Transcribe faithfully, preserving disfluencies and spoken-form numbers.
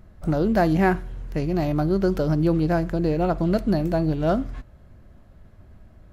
nữ chúng ta gì ha, thì cái này mà cứ tưởng tượng hình dung vậy thôi, cái điều đó là con nít này chúng ta người lớn.